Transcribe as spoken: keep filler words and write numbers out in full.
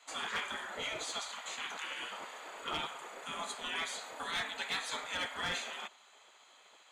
uh, have their immune system shut down. Uh, those mice are able to get some integration